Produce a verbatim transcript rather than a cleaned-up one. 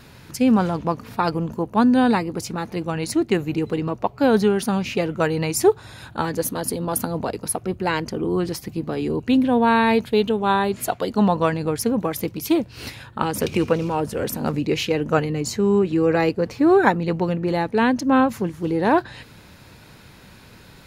चाहिँ म लगभग फागुनको पन्ध्र लागेपछि मात्रै गर्नेछु। त्यो भिडियो पनि म पक्कै हजुरहरूसँग सेयर गर्ने नै छु, जसमा चाहिँ मसँग भएको सबै प्लान्टहरू जस्तो कि भयो पिङ्क र वाइट, रेड र वाइट सबैको म गर्ने गर्छु वर्षै पछि। सो त्यो पनि म हजुरहरूसँग भिडियो सेयर गर्ने नै छु। यो रहेको थियो हामीले बोगनभिलिया प्लान्टमा फुल फुलेर